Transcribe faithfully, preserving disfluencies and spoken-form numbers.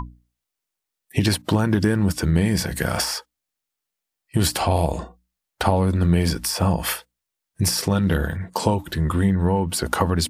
He just blended in with the maze, I guess. He was tall, taller than the maze itself, and slender and cloaked in green robes that covered his